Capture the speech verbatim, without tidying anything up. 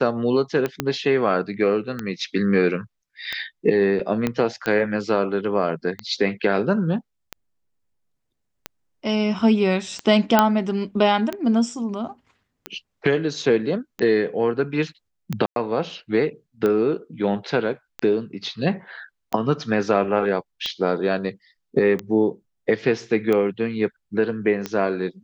Mesela Muğla tarafında şey vardı, gördün mü hiç bilmiyorum. Ee, Amintas Kaya mezarları vardı. Hiç denk geldin mi? Ee, hayır, denk gelmedim. Beğendin mi? Nasıldı? Şöyle söyleyeyim, e, orada bir dağ var ve dağı yontarak dağın içine anıt mezarlar yapmışlar. Yani e, bu Efes'te gördüğün yapıtların benzerleri.